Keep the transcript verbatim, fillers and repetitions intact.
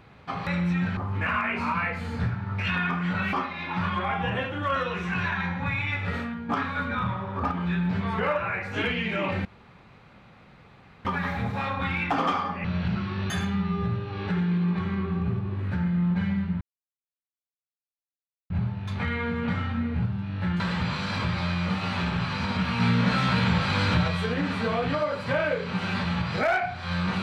Nice. Nice. Drive that head through early. Good. Nice. There you go.